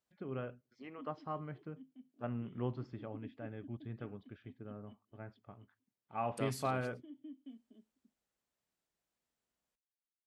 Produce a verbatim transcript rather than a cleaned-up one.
oder sie nur das haben möchte, dann lohnt es sich auch nicht, eine gute Hintergrundgeschichte da noch reinzupacken. Aber auf Da jeden hast du Fall recht.